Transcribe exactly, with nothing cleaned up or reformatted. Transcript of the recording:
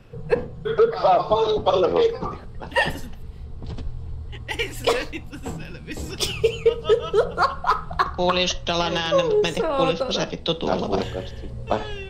Kuulis tällainen äänen, mutta mä en tiedä kuulisiko se vittu tuolla vai.